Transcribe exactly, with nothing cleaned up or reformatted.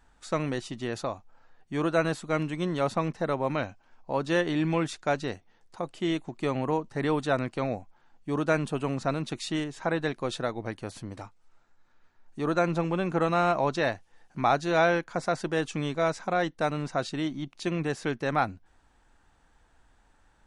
속성 메시지에서 요르단에 수감 중인 여성 테러범을 어제 일몰시까지 터키 국경으로 데려오지 않을 경우 요르단 조종사는 즉시 살해될 것이라고 밝혔습니다. 요르단 정부는 그러나 어제 마즈 알 카사스베 중위가 살아있다는 사실이 입증됐을 때만